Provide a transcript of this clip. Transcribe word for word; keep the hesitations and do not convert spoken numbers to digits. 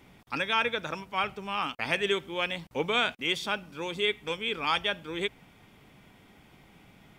අනගාരിക ධර්මපාලතුමා පැහැදිලිව කිව්වනේ ඔබ දේශද්‍රෝහියෙක් නොවි රාජද්‍රෝහියෙක්